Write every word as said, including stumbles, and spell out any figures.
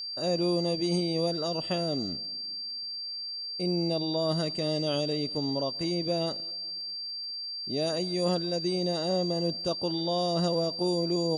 تسألون به والأرحام إن الله كان عليكم رقيبا. يا أيها الذين آمنوا اتقوا الله وقولوا